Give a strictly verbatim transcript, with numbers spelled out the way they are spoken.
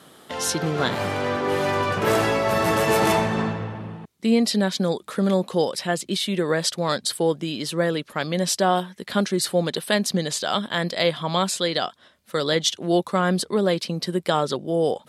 Sydney Lang. The International Criminal Court has issued arrest warrants for the Israeli Prime Minister, the country's former Defence Minister and a Hamas leader for alleged war crimes relating to the Gaza war.